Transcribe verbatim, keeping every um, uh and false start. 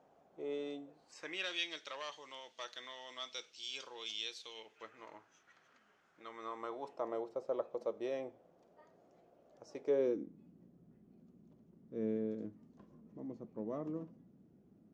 Eh, se mira bien el trabajo, no, para que no, no ande tirro y eso, pues no, no, no me gusta, me gusta hacer las cosas bien. Así que eh, vamos a probarlo.